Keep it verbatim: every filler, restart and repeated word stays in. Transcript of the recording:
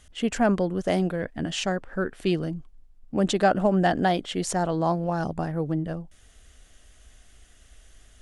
She trembled with anger and a sharp, hurt feeling. When she got home that night, she sat a long while by her window.